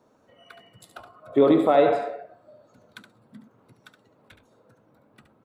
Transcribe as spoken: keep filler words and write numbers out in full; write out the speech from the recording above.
purified